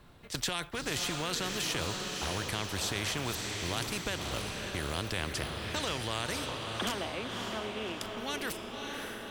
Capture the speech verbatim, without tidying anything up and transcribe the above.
To talk with us, she was on the show, Our Conversation with Lottie Bedlow, here on Downtown. Hello, Lottie. Hello. How are you? Wonderful.